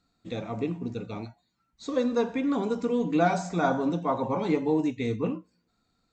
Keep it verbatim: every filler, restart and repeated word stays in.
அப்படின்னு கொடுத்துருக்காங்க. ஸோ இந்த பின்னை வந்து த்ரூ கிளாஸ் ஸ்லாப் வந்து பார்க்க போகிறோம். எபோவ் தி டேபிள்